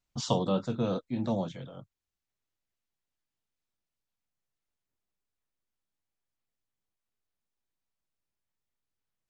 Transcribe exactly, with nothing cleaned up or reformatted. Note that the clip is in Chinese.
手的这个运动，我觉得